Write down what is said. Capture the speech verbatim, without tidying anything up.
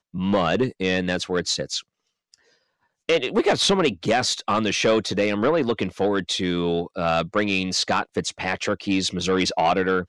mud, and that's where it sits. And we got so many guests on the show today. I'm really looking forward to uh, bringing Scott Fitzpatrick. He's Missouri's auditor.